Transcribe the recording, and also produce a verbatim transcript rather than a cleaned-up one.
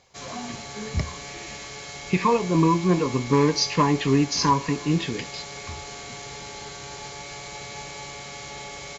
He followed the movement of the birds, trying to read something into it.